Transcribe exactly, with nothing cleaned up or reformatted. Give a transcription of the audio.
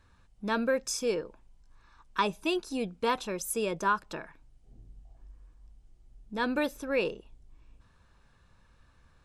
Number two, I think you'd better see a doctor. Number three,